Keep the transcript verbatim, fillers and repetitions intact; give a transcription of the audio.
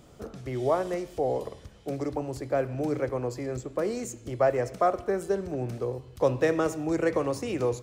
B uno A cuatro, un grupo musical muy reconocido en su país y varias partes del mundo, con temas muy reconocidos